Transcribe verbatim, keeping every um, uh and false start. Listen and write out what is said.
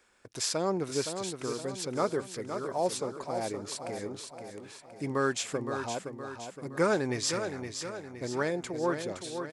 At the sound of this disturbance, another figure, also clad in skins, emerged from the hut, a gun in his hand, and ran towards us.